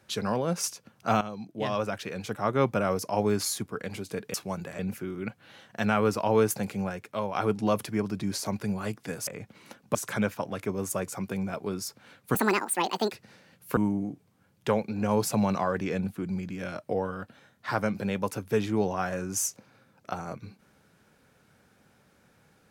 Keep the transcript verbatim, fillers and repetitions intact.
generalist um, while yeah. I was actually in Chicago, but I was always super interested in one day in food. And I was always thinking like, oh, I would love to be able to do something like this. But it kind of felt like it was like something that was for someone else, right? I think for who don't know someone already in food media or haven't been able to visualize um,